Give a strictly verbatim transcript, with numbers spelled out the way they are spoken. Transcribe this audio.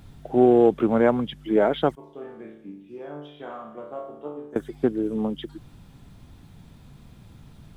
cu Primăria Municipiului Iași, a făcut o investiție și a amplasat în toate intersecțiile din municipiul.